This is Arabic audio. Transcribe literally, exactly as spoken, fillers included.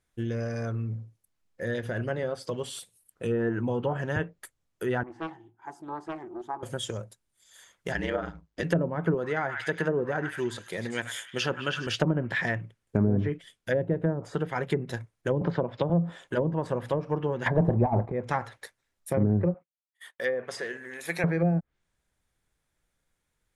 ال- آه، في المانيا يا اسطى بص، آه، الموضوع هناك يعني سهل، حاسس ان هو سهل وصعب في نفس الوقت. يعني ايه بقى؟ انت لو معاك الوديعه كده كده الوديعه دي فلوسك، يعني ما- مش هت- مش مش تمن امتحان. تمام. ماشي. هي كده كده هتصرف عليك انت، لو انت صرفتها، لو انت ما صرفتهاش برضو دي حاجه ترجع لك، هي بتاعتك. فاهم تمام. الفكره؟ آه، بس الفكره في ايه بقى؟